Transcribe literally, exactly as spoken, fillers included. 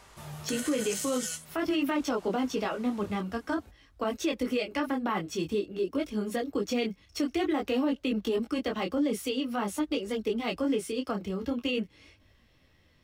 Chính quyền địa phương phát huy vai trò của Ban Chỉ đạo năm một năm các cấp, quán triệt thực hiện các văn bản chỉ thị nghị quyết hướng dẫn của trên, trực tiếp là kế hoạch tìm kiếm quy tập hài cốt liệt sĩ và xác định danh tính hài cốt liệt sĩ còn thiếu thông tin.